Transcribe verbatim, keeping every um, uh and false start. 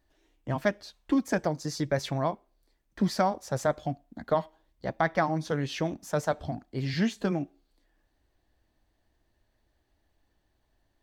Et en fait, toute cette anticipation-là, tout ça, ça s'apprend, d'accord ? Il n'y a pas quarante solutions, ça s'apprend. Et justement,